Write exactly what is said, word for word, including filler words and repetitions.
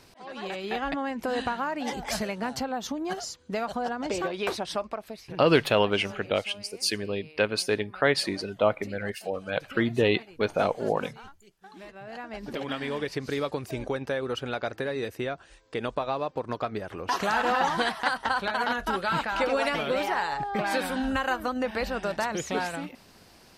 Oye, llega el momento de pagar y se le enganchan las uñas debajo de la mesa. Pero oye, esos son profesionales. Other television productions that simulate devastating crises in a documentary format predate Without Warning. Verdaderamente. Tengo un amigo que siempre iba con cincuenta euros en la cartera y decía que no pagaba por no cambiarlos. Claro, claro, naturgaca. Qué buena cosa. Claro. Eso es una razón de peso total. Sí, claro. Sí.